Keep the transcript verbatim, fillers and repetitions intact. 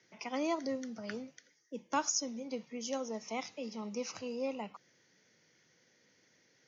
La carrière de Brin est parsemée de plusieurs affaires ayant défrayé la chronique.